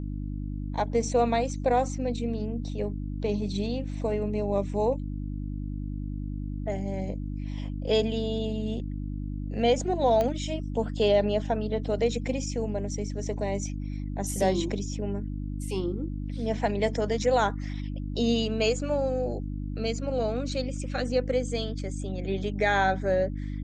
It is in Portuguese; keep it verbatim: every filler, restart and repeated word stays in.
A pessoa mais próxima de mim que eu perdi foi o meu avô. É, ele, mesmo longe, porque a minha família toda é de Criciúma, não sei se você conhece a cidade de Sim, Criciúma. sim. Minha família toda é de lá. E mesmo mesmo longe, ele se fazia presente, assim, ele ligava,